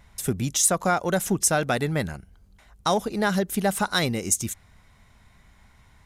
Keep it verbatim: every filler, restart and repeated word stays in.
für Beachsoccer oder Futsal bei den Männern. Auch innerhalb vieler Vereine ist die